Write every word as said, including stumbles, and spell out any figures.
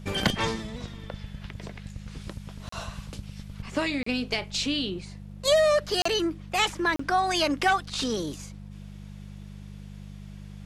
I thought you were gonna eat that cheese. You kidding? That's Mongolian goat cheese.